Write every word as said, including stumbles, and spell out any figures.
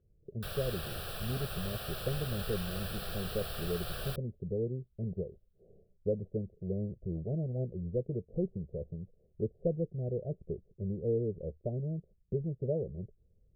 In strategy, you need to master fundamental management concepts related to company stability and growth. Registrants learn through one-on-one executive coaching sessions with subject matter experts in the areas of finance, business development,